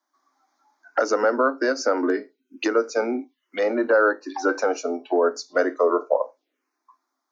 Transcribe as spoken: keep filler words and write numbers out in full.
As a member of the Assembly, Guillotin mainly directed his attention towards medical reform.